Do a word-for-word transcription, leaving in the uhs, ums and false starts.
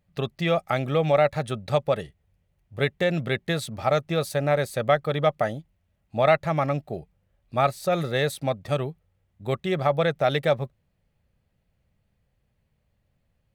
ତୃତୀୟ ଆଙ୍ଗ୍ଲୋ ମରାଠା ଯୁଦ୍ଧ ପରେ, ବ୍ରିଟେନ୍ ବ୍ରିଟିଶ୍ ଭାରତୀୟ ସେନାରେ ସେବା କରିବା ପାଇଁ ମରାଠାମାନଙ୍କୁ ମାର୍ଶଲ ରେସ୍ ମଧ୍ୟରୁ ଗୋଟିଏ ଭାବରେ ତାଲିକାଭୁକ୍ତ ।